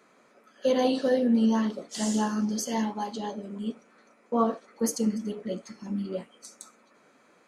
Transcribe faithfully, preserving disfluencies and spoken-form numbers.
Era hijo de un hidalgo, trasladándose a Valladolid por cuestiones de pleito familiares.